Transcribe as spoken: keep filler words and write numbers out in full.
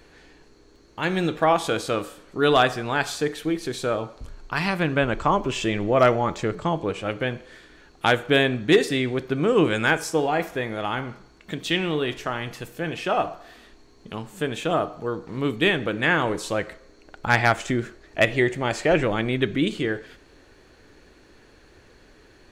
I'm in the process of realizing the last six weeks or so, I haven't been accomplishing what I want to accomplish. I've been, I've been busy with the move, and that's the life thing that I'm continually trying to finish up. You know, finish up. We're moved in, but now it's like I have to adhere to my schedule. I need to be here.